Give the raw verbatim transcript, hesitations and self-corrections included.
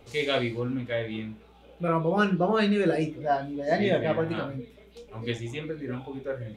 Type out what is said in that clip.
Que Gabigol me cae bien. Bueno, vamos, vamos a ir niveladito, o sea, nivelar, nivelar prácticamente. Aunque sí siempre tiró un poquito argentino.